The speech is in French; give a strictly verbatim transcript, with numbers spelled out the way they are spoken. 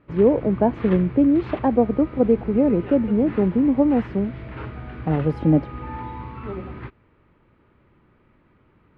On part sur une péniche à Bordeaux pour découvrir le cabinet d'Ondine Romançon. Alors je suis Mathieu.